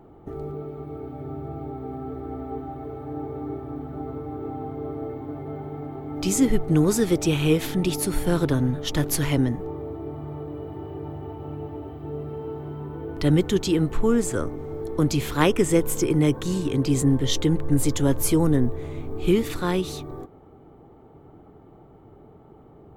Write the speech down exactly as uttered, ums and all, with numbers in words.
Diese Hypnose wird dir helfen, dich zu fördern, statt zu hemmen. Damit du die Impulse und die freigesetzte Energie in diesen bestimmten Situationen hilfreich